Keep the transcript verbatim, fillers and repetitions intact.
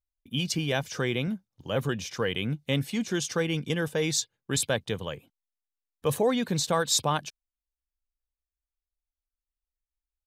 E T F trading, leverage trading, and futures trading interface, respectively. Before you can start spot